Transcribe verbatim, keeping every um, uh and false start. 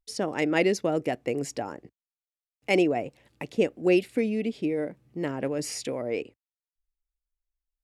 so I might as well get things done. Anyway, I can't wait for you to hear Nadawa's story.